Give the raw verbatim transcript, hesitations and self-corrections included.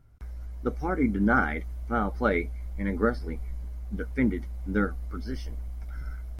The party denied foul play and aggressively defended their position.